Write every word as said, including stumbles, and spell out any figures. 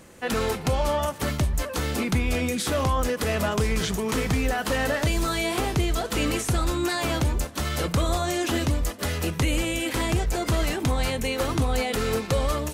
Любов і більшого не треба, лиш бути біля тебе. Ти моє диво, ти мій сон наяву, тобою живу і дихаю тобою, моє диво, моя любов.